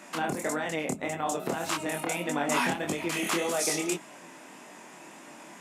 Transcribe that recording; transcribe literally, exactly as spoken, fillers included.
Last like I ran it, and all the flashes and pain in my head kinda making me feel like an enemy.